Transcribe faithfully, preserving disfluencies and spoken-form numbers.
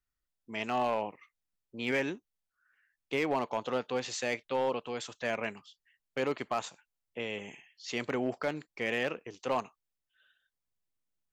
menor nivel que, bueno, controla todo ese sector o todos esos terrenos. Pero ¿qué pasa? Eh, siempre buscan querer el trono.